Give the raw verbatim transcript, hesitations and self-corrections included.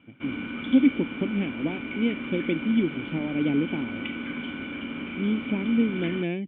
เข้าไปขุดค้นหาว่าเนี่ยเคยเป็นที่อยู่ของชาวอารยันหรือเปล่ามีครั้งหนึ่งมั้งนะ